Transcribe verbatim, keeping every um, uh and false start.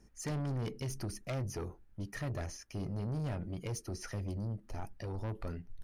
Se mi ne estus edzo, mi kredas, ke neniam mi estus reveninta Eŭropon.